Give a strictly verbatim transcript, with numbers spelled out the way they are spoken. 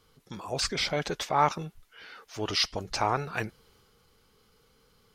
Ausgeschaltet waren, wurde spontan ein